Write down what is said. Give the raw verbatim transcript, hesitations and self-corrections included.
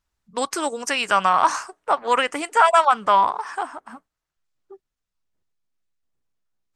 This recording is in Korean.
노트도 공책이잖아. 나 모르겠다. 힌트 하나만 더.